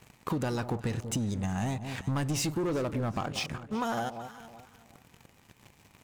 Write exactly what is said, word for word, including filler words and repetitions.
dalla copertina, eh, ma di sicuro dalla prima pagina. Ma